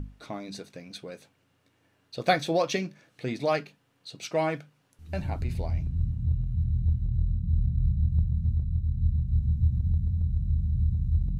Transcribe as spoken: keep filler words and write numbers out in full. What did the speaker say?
kinds of things with. So thanks for watching. Please like, subscribe, and happy flying.